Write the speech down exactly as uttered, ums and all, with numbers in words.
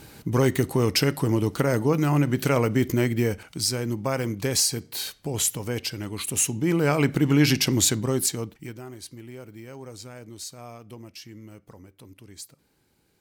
brojke koje očekujemo do kraja godine, one bi trebale biti negdje za jednu barem deset posto veće nego što su bile, ali približit ćemo se brojci od jedanaest milijardi eura zajedno sa domaćim prometom turista.